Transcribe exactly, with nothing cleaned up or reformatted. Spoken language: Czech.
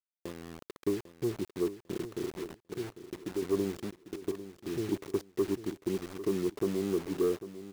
dovolím říct, že přesto, že ty peníze to někomu nebude